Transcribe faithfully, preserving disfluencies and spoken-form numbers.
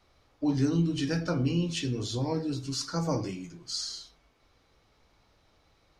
Olhando diretamente nos olhos dos cavaleiros